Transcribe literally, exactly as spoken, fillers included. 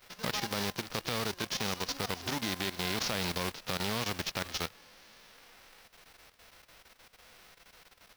choć chyba nie tylko teoretycznie, no bo skoro w drugiej biegnie Usain Bolt, to nie może być tak, że